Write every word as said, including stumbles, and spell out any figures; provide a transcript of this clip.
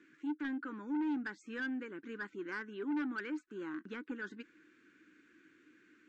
citan como una invasión de la privacidad y una molestia, ya que los